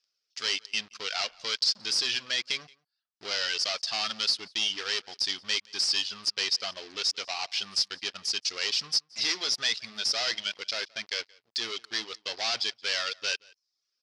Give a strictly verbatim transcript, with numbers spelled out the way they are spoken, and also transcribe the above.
straight input-output decision-making, whereas autonomous would be you're able to make decisions based on a list of options for given situations. He was making this argument, which I think I do agree with the logic there, that